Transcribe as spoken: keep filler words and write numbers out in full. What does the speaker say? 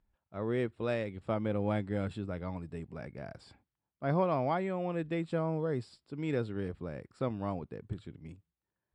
a red flag if I met a white girl. She was like, I only date black guys. Like, hold on, why you don't want to date your own race? To me, that's a red flag. Something wrong with that picture to me.